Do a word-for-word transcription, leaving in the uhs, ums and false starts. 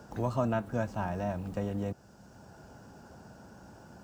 กูว่าเขานัดเพื่อสายแล้วมึงใจเย็นๆ